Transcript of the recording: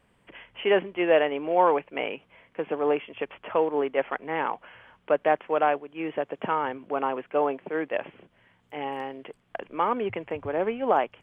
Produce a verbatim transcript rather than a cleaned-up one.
She doesn't do that anymore with me because the relationship's totally different now. But that's what I would use at the time when I was going through this. And, Mom, you can think whatever you like.